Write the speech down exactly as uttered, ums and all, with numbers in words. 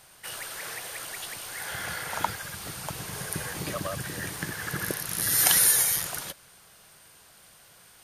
Come up here.